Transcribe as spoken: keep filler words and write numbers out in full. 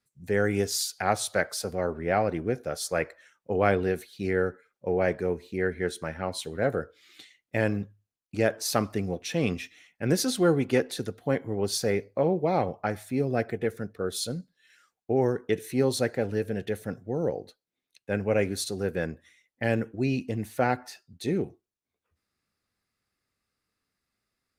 various aspects of our reality with us, like, oh, I live here, oh, I go here, here's my house, or whatever. And yet something will change. And this is where we get to the point where we'll say, oh, wow, I feel like a different person, or it feels like I live in a different world than what I used to live in. And we, in fact, do.